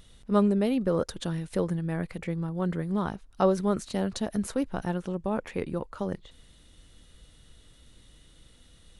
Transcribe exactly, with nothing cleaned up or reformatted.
Among the many billets which I have filled in America during my wandering life, I was once janitor and sweeper out of the laboratory at York College.